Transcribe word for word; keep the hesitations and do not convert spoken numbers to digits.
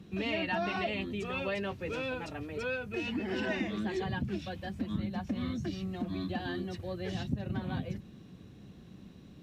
Mira, tenés estilo bueno, pero me arramé. Saca las pipas, te haces el asesino, villano, no podés hacer nada.